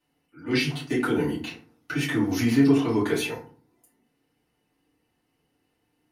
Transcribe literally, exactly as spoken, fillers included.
Logique économique, puisque vous vivez votre vocation.